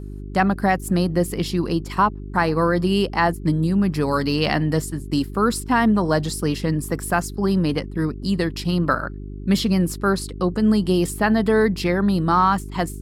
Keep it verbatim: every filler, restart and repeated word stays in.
Democrats made this issue a top priority as the new majority, and this is the first time the legislation successfully made it through either chamber. Michigan's first openly gay senator, Jeremy Moss, has